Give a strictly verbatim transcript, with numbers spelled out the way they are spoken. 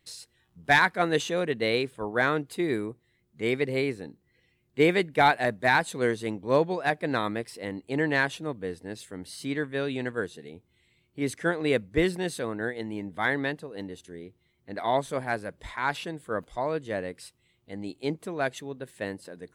Back on the show today for round two, David Hazen. David got a bachelor's in global economics and international business from Cedarville University. He is currently a business owner in the environmental industry and also has a passion for apologetics and the intellectual defense of the